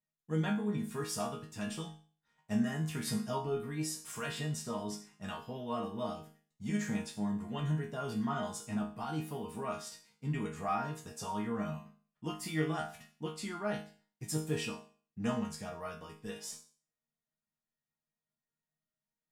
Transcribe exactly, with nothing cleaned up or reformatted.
Remember when you first saw the potential? And then through some elbow grease, fresh installs, and a whole lot of love, you transformed one hundred thousand miles and a body full of rust into a drive that's all your own. Look to your left, look to your right. It's official. No one's got a ride like this.